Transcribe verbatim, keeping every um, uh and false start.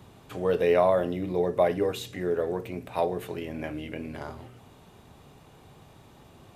to where they are, and you, Lord, by your Spirit are working powerfully in them even now.